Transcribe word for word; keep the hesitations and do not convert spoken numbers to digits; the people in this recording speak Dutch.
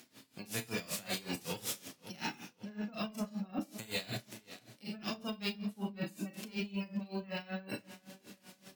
ontwikkelen je al jong, toch? Ja, dat heb ik altijd gehad. Ja, ja. Ik ben altijd al een beetje bijvoorbeeld met, met kleding, met mode,